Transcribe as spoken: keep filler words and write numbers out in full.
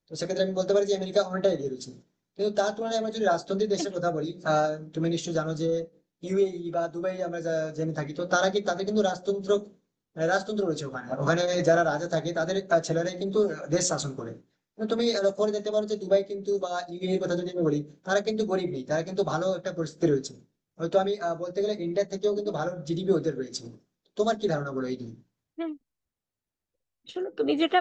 তো সেক্ষেত্রে আমি বলতে পারি যে আমেরিকা অনেকটা এগিয়ে রয়েছে। কিন্তু তার তুলনায় আমরা যদি রাজতন্ত্রের দেশের কথা বলি, আহ তুমি নিশ্চয়ই জানো যে ইউএই বা দুবাই আমরা যা- জেনে থাকি, তো তারা কি তাদের কিন্তু রাজতন্ত্র রাজতন্ত্র রয়েছে ওখানে। আর ওখানে যারা রাজা থাকে তাদের আহ, ছেলেরাই কিন্তু দেশ শাসন করে। কিন্তু তুমি লক্ষ্য করে দেখতে পারো যে দুবাই কিন্তু বা ইউএই এর কথা যদি আমি বলি, তারা কিন্তু গরিব নেই, তারা কিন্তু ভালো একটা পরিস্থিতি রয়েছে। হয়তো আমি আহ, বলতে গেলে ইন্ডিয়ার থেকেও কিন্তু ভালো জিডিপি ওদের রয়েছে। তোমার কি ধারণা বলো এই নিয়ে? আসলে তুমি যেটা